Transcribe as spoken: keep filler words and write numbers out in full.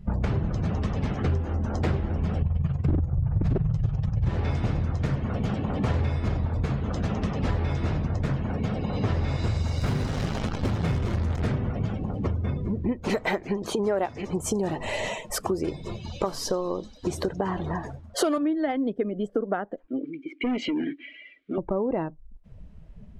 Signora, signora, scusi, posso disturbarla? Sono millenni che mi disturbate. Oh, mi dispiace, ma ho paura